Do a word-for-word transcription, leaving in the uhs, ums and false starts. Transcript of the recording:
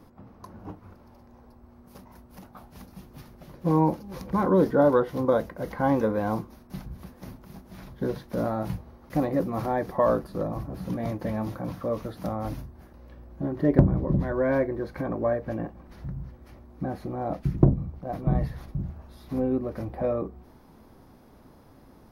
Well, not really dry brushing, but I kind of am. Just uh, kind of hitting the high parts, though. That's the main thing I'm kind of focused on. And I'm taking my my rag and just kind of wiping it, messing up that nice, smooth-looking coat.